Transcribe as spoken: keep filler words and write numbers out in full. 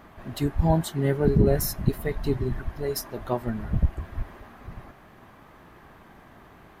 DuPont nevertheless effectively replaced the governor.